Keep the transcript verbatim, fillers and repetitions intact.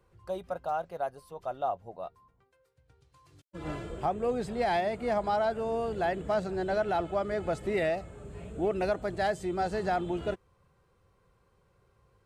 कई प्रकार के राजस्व का लाभ होगा। हम लोग इसलिए आए हैं कि हमारा जो लाइन पास संजय नगर लालकुआ में एक बस्ती है, वो नगर पंचायत सीमा से जानबूझकर